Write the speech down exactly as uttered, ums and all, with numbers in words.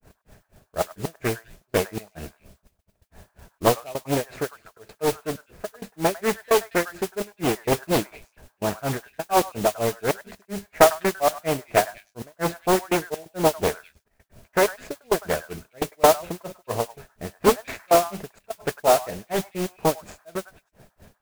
Rob Victor, Baby Link. Local Unit three was hosted the first major showcase of the year this week. one hundred thousand dollars registered charging bar handicaps for males fourteen years old and older. Tracy Window would break well from the four-hole and finish strong to stop the clock at nineteen point seven